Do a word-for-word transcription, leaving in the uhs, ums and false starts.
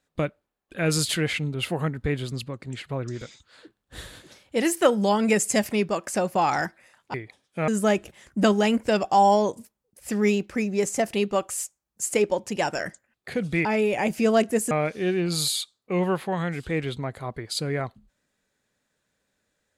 But as is tradition, there's four hundred pages in this book, and you should probably read it. It is the longest Tiffany book so far. Uh, this is like the length of all three previous Tiffany books stapled together. Could be. I, I feel like this is... Uh, it is over four hundred pages in my copy, so yeah.